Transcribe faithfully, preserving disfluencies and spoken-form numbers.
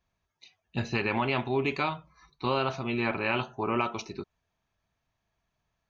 En ceremonia pública, toda la familia real juró la Constitución.